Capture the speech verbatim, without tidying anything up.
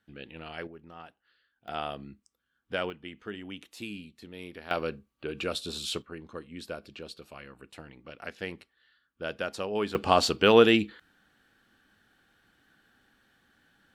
You know, I would not, um, that would be pretty weak tea to me to have a, a justice of the Supreme Court use that to justify overturning. But I think that that's always a possibility.